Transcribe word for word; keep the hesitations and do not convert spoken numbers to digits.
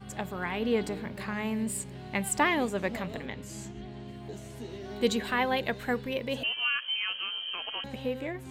a variety of different kinds and styles of accompaniments? Did you highlight appropriate behavior?